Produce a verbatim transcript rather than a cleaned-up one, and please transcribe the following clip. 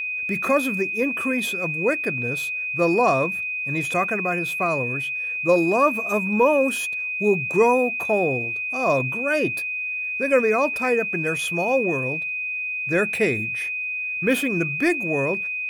Because of the increase of wickedness, the love, and he's talking about his followers, the love of most will grow cold. Oh, great. They're going to be all tied up in their small world, their cage, missing the big world.